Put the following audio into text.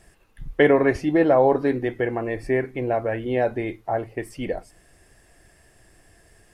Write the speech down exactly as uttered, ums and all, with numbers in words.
Pero recibe la orden de permanecer en la bahía de Algeciras.